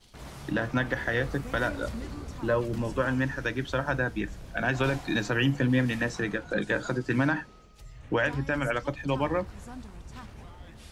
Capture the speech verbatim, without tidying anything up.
اللي هتنجح حياتك. فلا لا، لو موضوع المنحة ده جه بصراحة ده بيفرق. أنا عايز أقول لك إن سبعين في المية من الناس اللي جا- جا- خدت المنح وعرفت تعمل علاقات حلوة بره